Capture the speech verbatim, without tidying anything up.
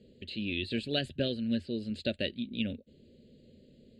to use. There's less bells and whistles and stuff that, you know,